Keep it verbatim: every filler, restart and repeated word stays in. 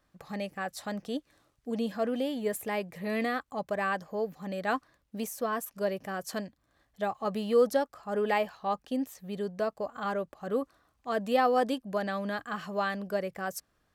भनेका छन् कि उनीहरूले यसलाई घृणा अपराध हो भनेर विश्वास गरेका छन् र अभियोजकहरूलाई हकिन्स विरुद्धको आरोपहरू अद्यावधिक बनाउन आह्वान गरेका छन्।